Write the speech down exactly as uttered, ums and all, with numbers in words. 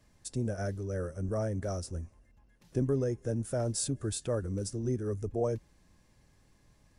Christina Aguilera and Ryan Gosling. Timberlake then found superstardom as the leader of the boy